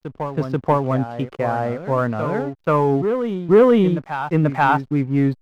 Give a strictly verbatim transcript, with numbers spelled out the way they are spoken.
support to one support one P K I or another. So, so really, really, in the past, in the past we've used